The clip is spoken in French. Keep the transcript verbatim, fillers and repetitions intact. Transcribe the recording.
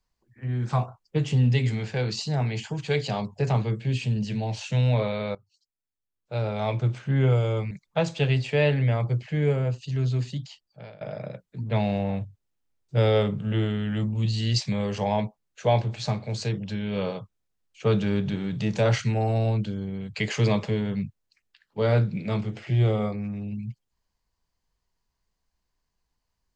Euh, Enfin, peut-être une idée que je me fais aussi, hein, mais je trouve, tu vois, qu'il y a un- peut-être un peu plus une dimension euh, euh, un peu plus, euh, pas spirituelle, mais un peu plus euh, philosophique euh, dans euh, le, le bouddhisme, genre, un- tu vois, un peu plus un concept de, euh, tu vois, de, de détachement, de quelque chose un peu, ouais, un peu plus, euh,